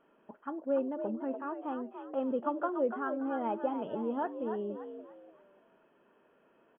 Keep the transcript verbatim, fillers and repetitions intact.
Một Sống một mình nó cũng hơi khó khăn. Em thì không có người thân hay là cha mẹ gì hết thì